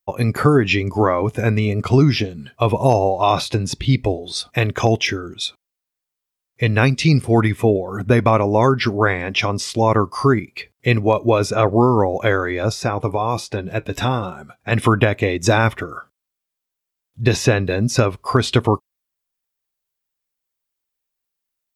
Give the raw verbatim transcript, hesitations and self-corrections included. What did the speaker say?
encouraging growth and the inclusion of all Austin's peoples and cultures. In nineteen forty-four, they bought a large ranch on Slaughter Creek in what was a rural area south of Austin at the time and for decades after. Descendants of Christopher